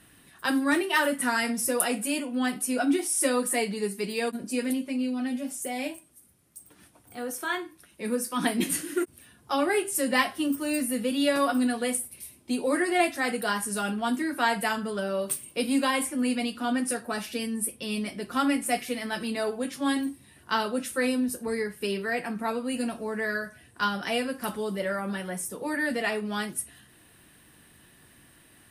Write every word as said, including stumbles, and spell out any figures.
I'm running out of time, so I did want to, I'm just so excited to do this video. Do you have anything you want to just say? It was fun. It was fun. Alright, so that concludes the video. I'm going to list the order that I tried the glasses on, one through five, down below. If you guys can leave any comments or questions in the comment section and let me know which one, uh, which frames were your favorite. I'm probably going to order, um, I have a couple that are on my list to order that I want